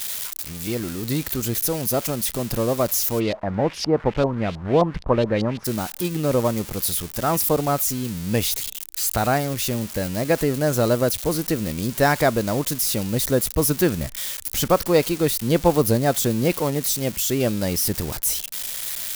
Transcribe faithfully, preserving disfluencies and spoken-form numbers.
Wielu ludzi, którzy chcą zacząć kontrolować swoje emocje, popełnia błąd polegający na ignorowaniu procesu transformacji myśli. Starają się te negatywne zalewać pozytywnymi, tak aby nauczyć się myśleć pozytywnie w przypadku jakiegoś niepowodzenia czy niekoniecznie przyjemnej sytuacji.